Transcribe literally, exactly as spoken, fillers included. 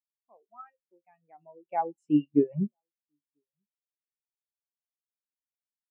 莆灣附近有無幼稚園？